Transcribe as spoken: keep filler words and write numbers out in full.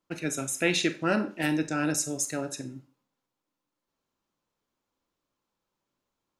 Okay, so spaceship one and a dinosaur skeleton.